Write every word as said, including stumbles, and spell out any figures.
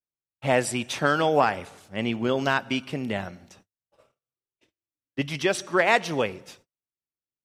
has eternal life, and he will not be condemned. Did you just graduate?